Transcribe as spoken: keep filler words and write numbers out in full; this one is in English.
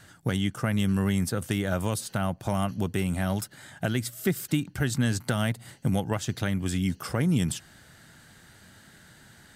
where Ukrainian Marines of the Azovstal plant were being held. At least fifty prisoners died in what Russia claimed was a Ukrainian